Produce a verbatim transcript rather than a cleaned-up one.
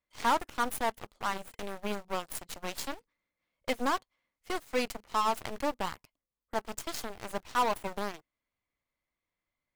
how the concept applies in a real-world situation? If not, feel free to pause and go back. Repetition is a powerful learning.